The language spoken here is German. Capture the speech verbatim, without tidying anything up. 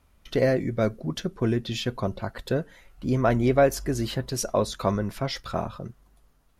er über gute politische Kontakte, die ihm ein jeweils gesichertes Auskommen versprachen.